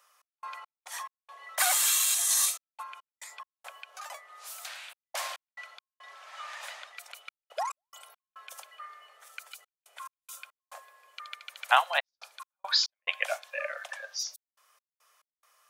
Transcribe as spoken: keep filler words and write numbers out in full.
How am I supposed to make it up there? Because